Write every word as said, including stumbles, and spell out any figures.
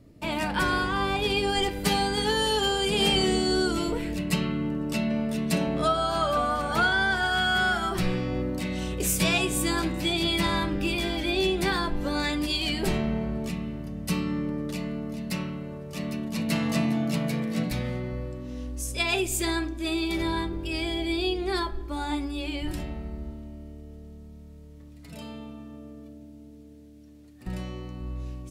Something, I'm giving up on you.